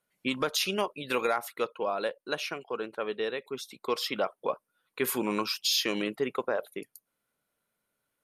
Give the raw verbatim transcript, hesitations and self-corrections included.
Il bacino idrografico attuale lascia ancora intravedere questi corsi d'acqua, che furono successivamente ricoperti.